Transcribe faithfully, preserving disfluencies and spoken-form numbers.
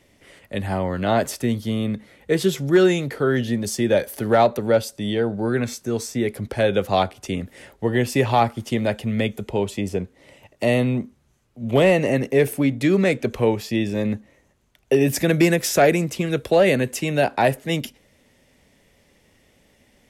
and how we're not stinking. It's just really encouraging to see that throughout the rest of the year, we're going to still see a competitive hockey team. We're going to see a hockey team that can make the postseason. And when and if we do make the postseason, it's going to be an exciting team to play and a team that I think